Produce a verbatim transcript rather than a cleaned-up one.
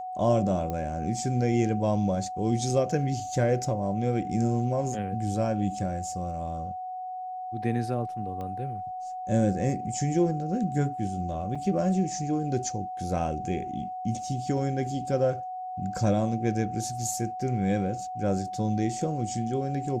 Arda arda yani. Üçünün de yeri bambaşka. Oyuncu zaten bir hikaye tamamlıyor ve inanılmaz Evet. güzel bir hikayesi var abi. Bu deniz altında olan değil mi? Evet, en, üçüncü oyunda da gökyüzünde abi ki bence üçüncü oyun da çok güzeldi. İ- İlk iki oyundaki kadar karanlık ve depresif hissettirmiyor, evet. Birazcık tonu değişiyor ama üçüncü oyundaki o